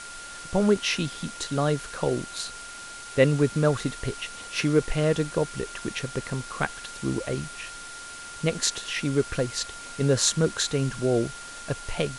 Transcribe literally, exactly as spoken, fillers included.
upon which she heaped live coals. Then with melted pitch she repaired a goblet which had become cracked through age. Next she replaced, in the smoke-stained wall, a peg